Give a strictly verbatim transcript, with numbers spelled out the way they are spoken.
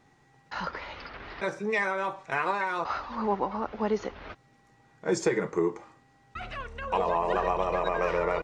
Okay. What, what, what is it? He's taking a poop. I don't know.